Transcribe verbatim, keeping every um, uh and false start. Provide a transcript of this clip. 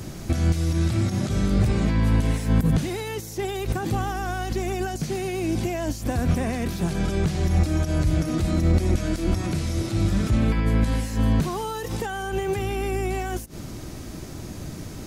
Potessi cavare la sete a sta terra, portami